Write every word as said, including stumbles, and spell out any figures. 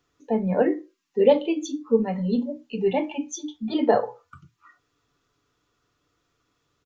Espagnols, de l'Atlético Madrid et de l'Athletic Bilbao.